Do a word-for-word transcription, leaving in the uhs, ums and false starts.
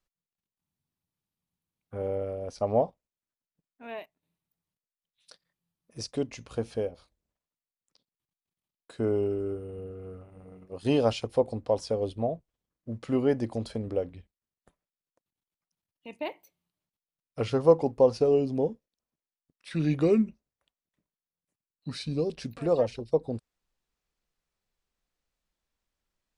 Euh, c'est à moi. Ouais. Est-ce que tu préfères que rire à chaque fois qu'on te parle sérieusement ou pleurer dès qu'on te fait une blague? Répète? À chaque fois qu'on te parle sérieusement, tu rigoles ou sinon tu Ouais, pleures à chaque fois qu'on te...